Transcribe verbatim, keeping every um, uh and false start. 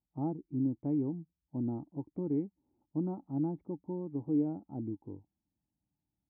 ᱟᱨ ᱤᱱᱟᱹ ᱛᱟᱭᱚᱢ ᱚᱱᱟ ᱚᱠᱛᱚ ᱨᱮ ᱚᱱᱟ ᱟᱱᱟᱡ ᱠᱚᱠᱚ ᱨᱚᱦᱚᱭᱟ ᱟᱹᱞᱩ ᱠᱚ᱾